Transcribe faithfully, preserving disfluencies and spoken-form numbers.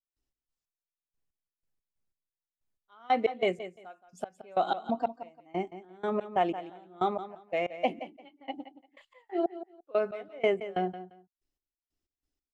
Ai, beleza. Tu sabe tu sabe que eu amo café, né, amo italiano, amo café. Pois beleza.